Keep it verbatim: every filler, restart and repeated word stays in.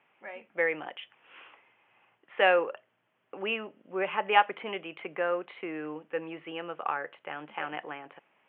right. very much. So we, we had the opportunity to go to the Museum of Art downtown Atlanta.